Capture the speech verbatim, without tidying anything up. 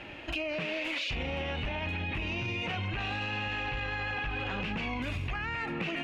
Share that beat of love. I wanna ride with